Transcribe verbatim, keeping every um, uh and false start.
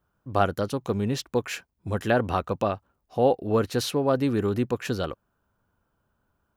भारताचो कम्युनिस्ट पक्ष, म्हटल्यार भाकपा, हो वर्चस्ववादी विरोधी पक्ष जालो.